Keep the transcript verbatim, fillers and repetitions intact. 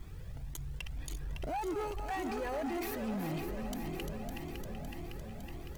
Woɖo kaɖiawo ɖe fli me.